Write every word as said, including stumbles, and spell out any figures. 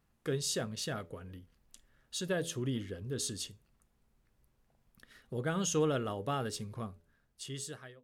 跟向下管理，是在处理人的事情。我刚刚说了老爸的情况，其实还有